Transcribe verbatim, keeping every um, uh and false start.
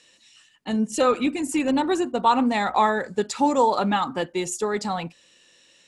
And so you can see the numbers at the bottom there are the total amount that the storytelling